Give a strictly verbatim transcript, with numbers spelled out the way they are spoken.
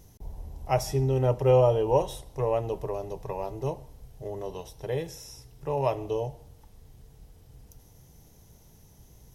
Haciendo una prueba de voz, probando, probando, probando. uno, dos, tres, probando.